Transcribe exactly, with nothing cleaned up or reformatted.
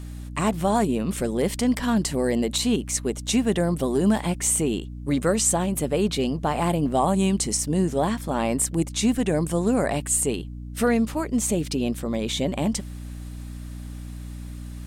Add volume for lift and contour in the cheeks with Juvederm Voluma X C. Reverse signs of aging by adding volume to smooth laugh lines with Juvederm Volure X C. For important safety information and to